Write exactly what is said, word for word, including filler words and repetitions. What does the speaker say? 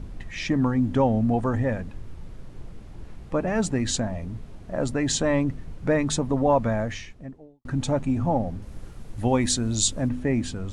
shimmering dome overhead. But as they sang, as they sang Banks of the Wabash and Old Kentucky Home, voices and faces